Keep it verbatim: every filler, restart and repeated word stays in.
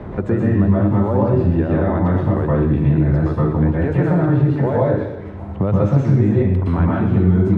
Das ist manchmal freut sich, ja, manchmal freut sich nicht. Das ist vollkommen recht. Gestern habe ich mich gefreut. Was hast du gesehen? Manche mögen